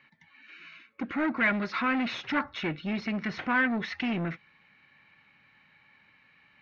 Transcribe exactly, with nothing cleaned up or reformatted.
The program was highly structured, using the spiral scheme of